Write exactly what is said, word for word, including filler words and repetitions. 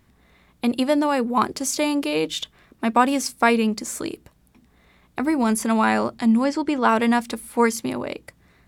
And even though I want to stay engaged, my body is fighting to sleep. Every once in a while, a noise will be loud enough to force me awake,